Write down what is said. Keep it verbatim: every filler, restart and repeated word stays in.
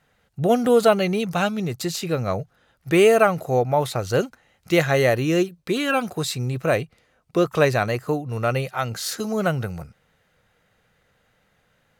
बन्द जानायनि बा मिनिटसो सिगाङाव बे रांख'-मावसाजों देहायारियै बे रांख' सिंनिफ्राय बोख्लायजानायखौ नुनानै आं सोमो नांदोंमोन।